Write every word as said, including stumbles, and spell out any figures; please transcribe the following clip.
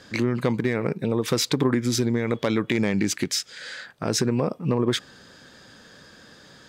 കമ്പനിയാണ്. ഞങ്ങൾ first produce സിനിമയാണ് പല്ലുട്ടി നയൻറ്റീസ് കിഡ്സ്. ആ സിനിമ നമ്മളിപ്പോൾ